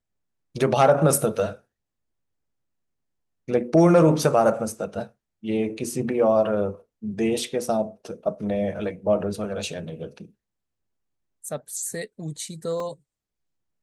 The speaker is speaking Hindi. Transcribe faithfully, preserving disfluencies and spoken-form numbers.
जो भारत में स्थित है। लाइक पूर्ण रूप से भारत में स्थित है। ये किसी भी और देश के साथ अपने लाइक बॉर्डर्स वगैरह शेयर नहीं करती। सबसे ऊंची तो